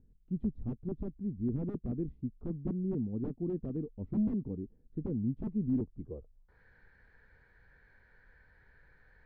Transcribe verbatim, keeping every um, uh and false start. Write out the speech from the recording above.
কিছু ছাত্রছাত্রী যেভাবে তাদের শিক্ষকদের নিয়ে মজা করে তাদের অসম্মান করে সেটা নিছকই বিরক্তিকর।